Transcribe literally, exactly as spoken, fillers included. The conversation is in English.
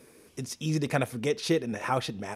it's easy to kind of forget shit and how shit matters.